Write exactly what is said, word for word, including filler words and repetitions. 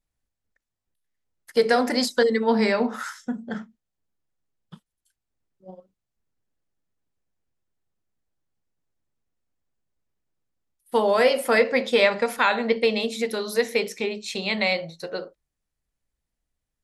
Fiquei tão triste quando ele morreu. Foi, foi, porque é o que eu falo, independente de todos os efeitos que ele tinha, né? De todo...